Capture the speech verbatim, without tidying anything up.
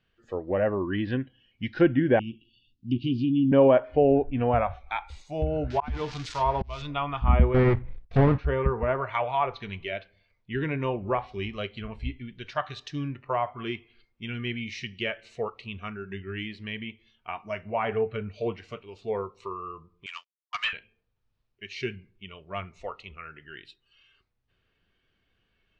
for whatever reason, you could do that because you know at full, you know, at a at full wide open throttle, buzzing down the highway, pulling a trailer, whatever, how hot it's going to get, you're going to know roughly, like, you know, if you, the truck is tuned properly, you know, maybe you should get fourteen hundred degrees, maybe, uh, like wide open, hold your foot to the floor for, you know, a minute. It should, you know, run fourteen hundred degrees.